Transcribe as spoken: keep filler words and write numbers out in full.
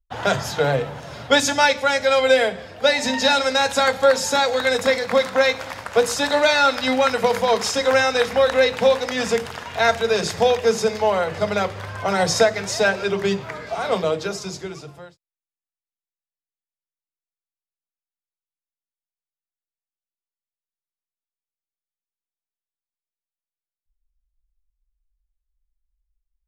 That's right. Mister Mike Franklin over there. Ladies and gentlemen, that's our first set. We're going to take a quick break, but stick around, you wonderful folks. Stick around. There's more great polka music after this. Polkas and more coming up on our second set. It'll be, I don't know, just as good as the first.